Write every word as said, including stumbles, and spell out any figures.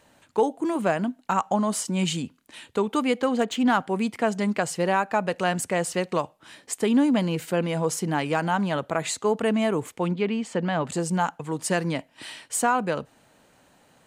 Kouknu ven a ono sněží. Touto větou začíná povídka Zdeňka Svěráka Betlémské světlo. Stejnojmenný film jeho syna Jana měl pražskou premiéru v pondělí sedmého března v Lucerně. Sál byl